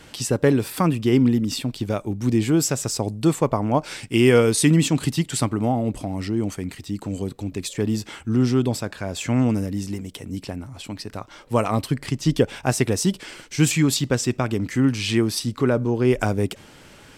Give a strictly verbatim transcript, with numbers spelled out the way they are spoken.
qui s'appelle Fin du Game, l'émission qui va au bout des jeux. Ça, ça sort deux fois par mois et euh, c'est une émission critique tout simplement. On prend un jeu et on fait une critique, on recontextualise le jeu dans sa création, on analyse les mécaniques, la narration, et cetera. Voilà, un truc critique assez classique. Je suis aussi passé par Gamecult, j'ai aussi collaboré avec